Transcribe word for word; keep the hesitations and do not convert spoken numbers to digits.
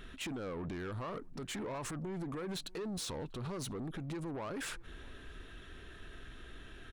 You know, dear heart, that you offered me the greatest insult a husband could give a wife.